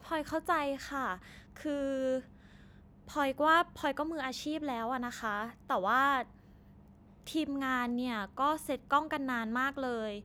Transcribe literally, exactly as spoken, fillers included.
พลอยเข้าใจค่ะคือพลอยว่าพลอยก็มืออาชีพแล้วอะนะคะแต่ว่าทีมงานเนี่ยก็เซตกล้องกันนานมากเลย